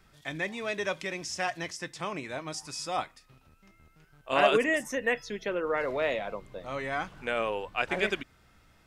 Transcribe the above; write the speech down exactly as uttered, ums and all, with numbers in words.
And then you ended up getting sat next to Tony. That must have sucked. Uh, uh, we didn't sit next to each other right away, I don't think. Oh, yeah? No. I think I at think... the